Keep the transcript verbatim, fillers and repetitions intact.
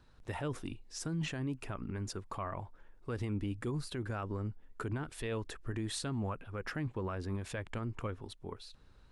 The healthy, sunshiny countenance of Carl, let him be ghost or goblin, could not fail to produce somewhat of a tranquilizing effect on Teufelsbürst.